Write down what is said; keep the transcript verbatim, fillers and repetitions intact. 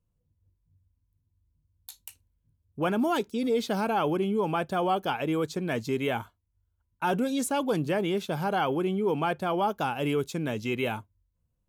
Wane mawaƙi ne ya shahara a wurin yi wa mata waƙa a arewacin Najeriya? Ado Isa Gwanja ne ya shahara a wurin yi wa mata waƙa a arewacin Najeriya.